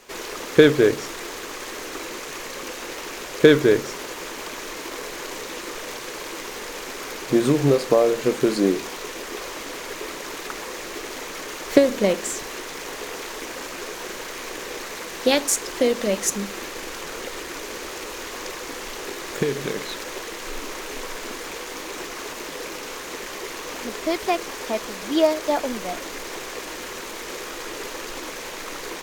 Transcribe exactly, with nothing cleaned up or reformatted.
physics, physics. Wir suchen das Magische für Sie. Filplex. Jetzt Filplexen. Filplex. Mit Filplex helfen wir der Umwelt.